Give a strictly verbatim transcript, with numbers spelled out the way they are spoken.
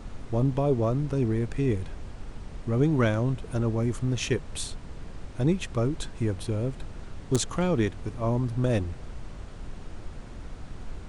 One by one they reappeared, rowing round and away from the ships, and each boat, he observed, was crowded with armed men.